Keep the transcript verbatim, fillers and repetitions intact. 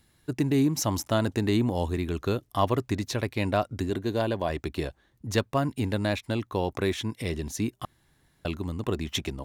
കേന്ദ്രത്തിന്റെയും സംസ്ഥാനത്തിന്റെയും ഓഹരികൾക്ക് അവർ തിരിച്ചടയ്ക്കേണ്ട ദീർഘകാല വായ്പയ്ക്ക് Japan international കോ operation agency അനുമതി നൽകുമെന്ന് പ്രതീക്ഷിക്കുന്നു.